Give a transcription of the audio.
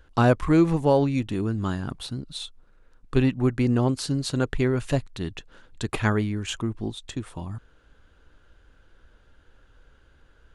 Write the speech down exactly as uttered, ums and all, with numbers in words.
I approve of all you do in my absence, but it would be nonsense and appear affected to carry your scruples too far.